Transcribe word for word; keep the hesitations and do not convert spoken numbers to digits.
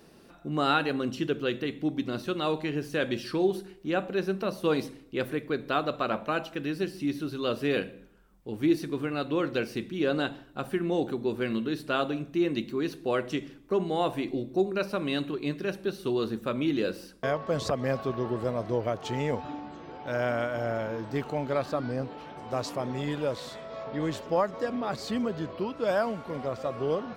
Uma área mantida pela Itaipu Binacional que recebe shows e apresentações e é frequentada para a prática de exercícios e lazer. O vice-governador Darcy Piana afirmou que o governo do estado entende que o esporte promove o congraçamento entre as pessoas e famílias. É o pensamento do governador Ratinho é, de congraçamento das famílias, e o esporte, acima de tudo, é um congraçador.